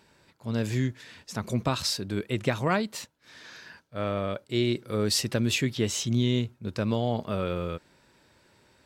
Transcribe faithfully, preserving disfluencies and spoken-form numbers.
qu'on a vu, c'est un comparse de Edgar Wright. Euh, et euh, c'est un monsieur qui a signé notamment... Euh,